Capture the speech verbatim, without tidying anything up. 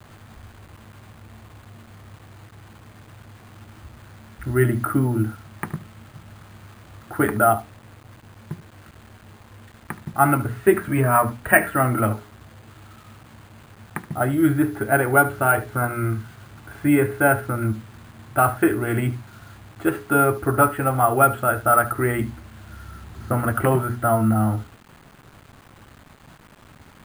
Really cool. Quit that. And number six, we have Text Wrangler. I use this to edit websites and C S S, and that's it really. Just the production of my websites that I create. So I'm going to close this down now.